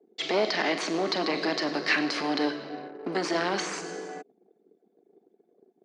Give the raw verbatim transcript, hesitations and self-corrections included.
später als Mutter der Götter bekannt wurde, besaß